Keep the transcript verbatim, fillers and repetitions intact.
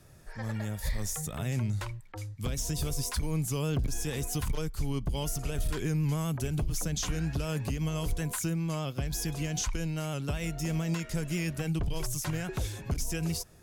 Mann, ja, fast ein. Weiß nicht, was ich tun soll, bist ja echt so voll cool. Bronze bleibt für immer, denn du bist ein Schwindler. Geh mal auf dein Zimmer, reimst dir wie ein Spinner. Leih dir mein E K G, denn du brauchst es mehr. Bist ja nicht...